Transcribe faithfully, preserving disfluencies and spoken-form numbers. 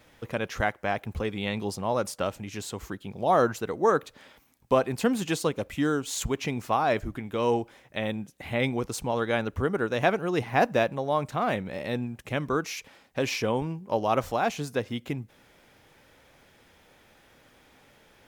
to kind of track back and play the angles and all that stuff. And he's just so freaking large that it worked. But in terms of just like a pure switching five who can go and hang with a smaller guy in the perimeter, they haven't really had that in a long time. And Khem Birch has shown a lot of flashes that he can